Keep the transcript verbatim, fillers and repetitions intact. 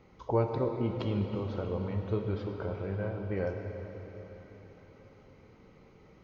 cuatro y quinto salvamentos de su carrera de al.